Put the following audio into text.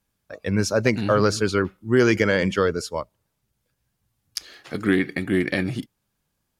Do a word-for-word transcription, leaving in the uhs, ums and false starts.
And this, I think mm-hmm. our listeners are really going to enjoy this one. Agreed, agreed. And he,